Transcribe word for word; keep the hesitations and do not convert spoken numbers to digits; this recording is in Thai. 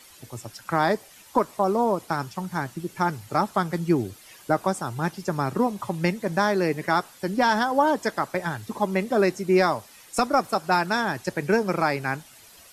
กด ซับสไครบ์ กด ฟอลโล่ ตามช่องทางที่ทุกท่านรับฟังกันอยู่แล้วก็สามารถที่จะมาร่วมคอมเมนต์กันได้เลยนะครับสัญญาฮะว่าจะกลับไปอ่านทุกคอมเมนต์กันเลยทีเดียวสำหรับสัปดาห์หน้าจะเป็นเรื่องอะไรนั้น